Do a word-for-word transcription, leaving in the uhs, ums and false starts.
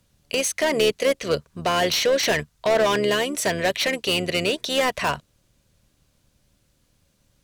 इसका नेतृत्व बाल शोषण और ऑनलाइन संरक्षण केंद्र ने किया था।